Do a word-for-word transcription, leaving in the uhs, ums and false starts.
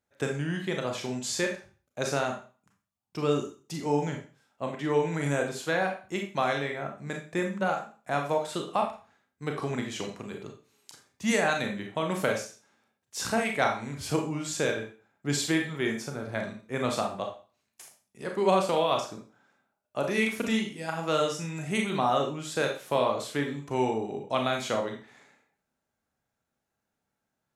den nye generation Z, altså, du ved, de unge, og med de unge mener jeg desværre ikke mig længere, men dem, der er vokset op med kommunikation på nettet. De er nemlig, hold nu fast, tre gange så udsatte ved svindel ved internethandel end os andre. Jeg blev også overrasket. Og det er ikke fordi, jeg har været sådan helt vildt meget udsat for svindel på online shopping.